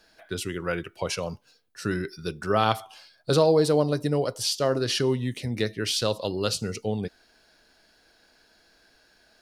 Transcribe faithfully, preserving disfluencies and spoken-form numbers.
as we get ready to push on through the draft. As always, I want to let you know at the start of the show, you can get yourself a listeners only